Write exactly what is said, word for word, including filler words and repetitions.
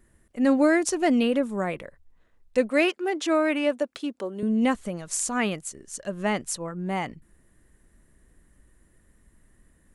In the words of a native writer, the great majority of the people knew nothing of sciences, events, or men.